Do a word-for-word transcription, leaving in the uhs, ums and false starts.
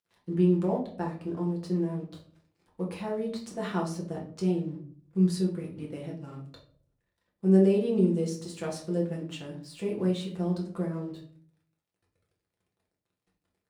and being brought back in honour to Nerd, were carried to the house of that dame, whom so greatly they had loved. When the lady knew this distressful adventure, straightway she fell to the ground,